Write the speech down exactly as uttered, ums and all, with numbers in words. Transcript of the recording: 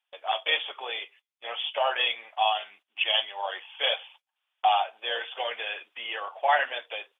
Uh, basically, you know, starting on January fifth, uh, there's going to be a requirement that